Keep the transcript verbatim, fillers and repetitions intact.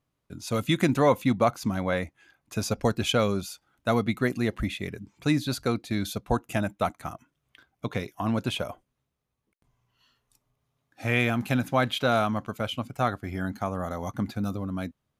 So if you can throw a few bucks my way to support the shows, that would be greatly appreciated. Please just go to support kenneth dot com. Okay, on with the show. Hey, I'm Kenneth Wajda. I'm a professional photographer here in Colorado. Welcome to another one of my